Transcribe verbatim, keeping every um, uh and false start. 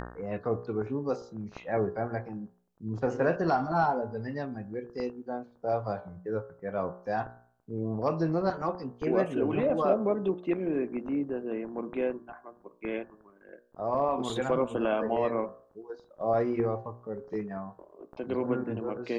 يعني كنت بشوف بس مش قوي فاهم، لكن المسلسلات اللي عملها على زمان لما كبرت هي دي اللي انا شفتها، فعشان كده فاكرها وبتاع. وبغض النظر ان هو كان كبر وأفل... لان وليه افلام هو برضو كتير جديده زي مرجان احمد مرجان و... اه مرجان والسفاره احمد في مرجان العماره. وس... ايوه فكرتني اهو. التجربه والتجربة الدنماركيه.